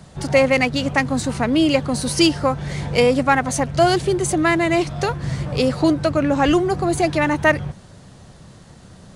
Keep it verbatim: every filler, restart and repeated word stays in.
Ustedes ven aquí que están con sus familias, con sus hijos, eh, ellos van a pasar todo el fin de semana en esto, eh, junto con los alumnos, como decían, que van a estar